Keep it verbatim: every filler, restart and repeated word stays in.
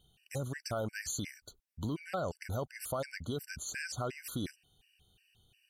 Every time you see it, Blue Nile can help you find a gift that fits how you feel.